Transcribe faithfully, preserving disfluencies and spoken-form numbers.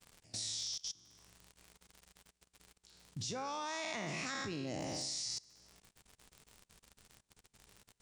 Joy and happiness